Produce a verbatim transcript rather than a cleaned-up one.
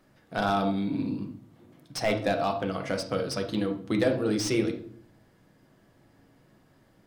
um, take that up a notch, I suppose. Like, you know, we don't really see, like,